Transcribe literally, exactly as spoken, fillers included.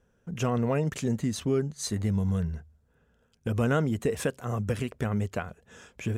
John Wayne et Clint Eastwood, c'est des momounes. Le bonhomme, il était fait en briques puis en métal. Puis